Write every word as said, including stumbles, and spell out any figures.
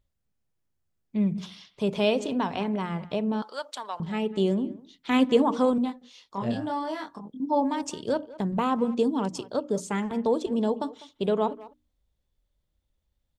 Ừm, thế thế chị bảo em là em ờ, ướp trong vòng hai tiếng, hai tiếng hoặc hơn nhá. Có những Dạ. nơi á, có những hôm á chị ướp tầm ba bốn tiếng, hoặc là chị ướp từ sáng đến tối chị mới nấu cơ. Thì đâu đó